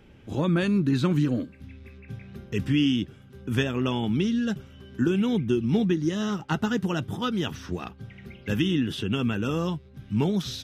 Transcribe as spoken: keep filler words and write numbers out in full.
romaine des environs. Et puis, vers l'an mille, le nom de Montbéliard apparaît pour la première fois. La ville se nomme alors Mons